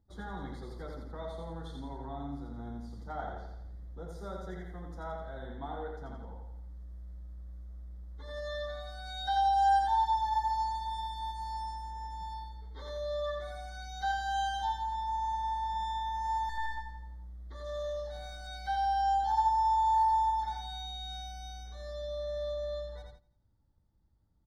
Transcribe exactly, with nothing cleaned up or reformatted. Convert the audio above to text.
Challenging, so it's got some crossovers, some overruns, and then some ties. Let's uh, take it from the top at a moderate tempo.